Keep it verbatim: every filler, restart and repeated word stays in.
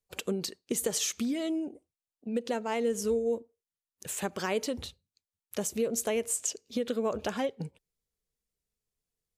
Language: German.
Und ist das Spielen mittlerweile so verbreitet, dass wir uns da jetzt hier drüber unterhalten?